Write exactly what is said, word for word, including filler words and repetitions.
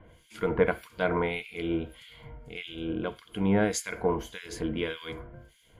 Frontera por darme el, el, la oportunidad de estar con ustedes el día de hoy.